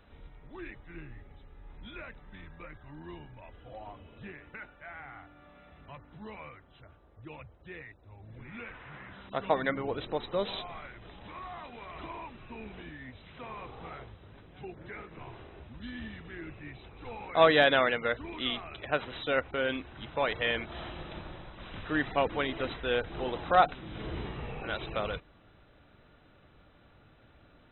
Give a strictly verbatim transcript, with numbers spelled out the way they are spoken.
Weaklings, let me make room for death. Approach your death. I can't remember what this boss does. Come to me, serpent. Together, we will destroy. Oh yeah, now I remember. He has the serpent. You fight him. Group up when he does the all the crap, and that's about it.